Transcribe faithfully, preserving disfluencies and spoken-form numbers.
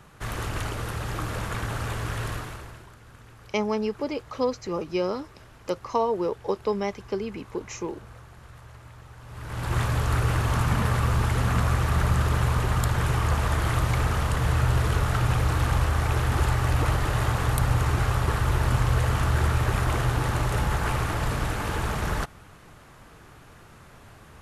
And when you put it close to your ear, the call will automatically be put through.